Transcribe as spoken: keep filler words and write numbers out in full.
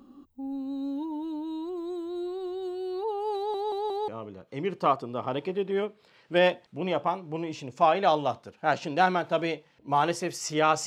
Emir tahtında hareket ediyor ve bunu yapan, bunun işini faili Allah'tır. Ha şimdi hemen tabii maalesef siyasi